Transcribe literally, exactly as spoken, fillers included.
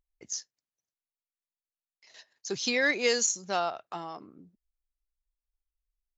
So here is the um,